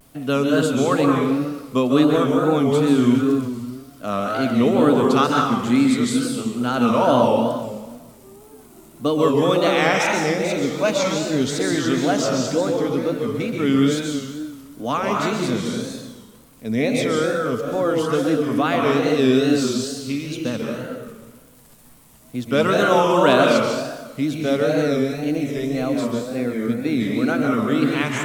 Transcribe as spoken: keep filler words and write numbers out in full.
done this morning, but we weren't going to uh, ignore the topic of Jesus, not at all. But we're going to ask and answer the question through a series of lessons going through the book of Hebrews, why Jesus? And the answer, of course, that we provided is He's better. He's better than all the rest. He's better than anything else that there could be. We're not going to rehash